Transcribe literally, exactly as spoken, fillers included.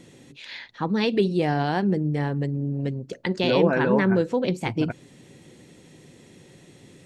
Không ấy, bây giờ á, mình à, mình mình anh trai Lố em hả, khoảng lố năm hả? mươi phút em sạc điện